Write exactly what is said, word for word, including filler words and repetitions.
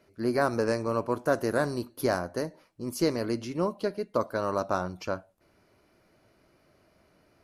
Le gambe vengono portate rannicchiate insieme alle ginocchia che toccano la pancia.